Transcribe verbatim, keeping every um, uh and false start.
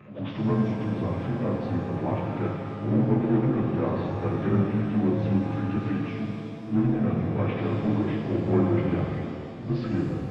Costumamos utilizar fibra cinta plástica ou uma cobertura de aço para garantir que o adesivo fique fixo, eliminando quaisquer rugas ou bolhas de ar. De seguida,